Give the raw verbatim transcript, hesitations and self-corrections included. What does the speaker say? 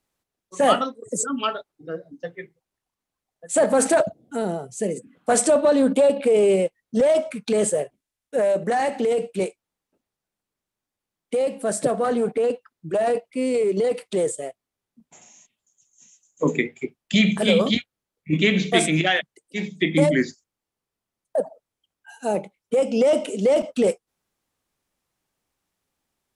Sir, sir, first of uh, sorry. First of all, you take uh, lake clay, sir. Uh, black lake clay. Take first of all, you take black uh, lake clay, sir. Okay. Keep keep keep, keep speaking. Yeah, yeah. Keep speaking, take, please. Uh, take lake lake clay.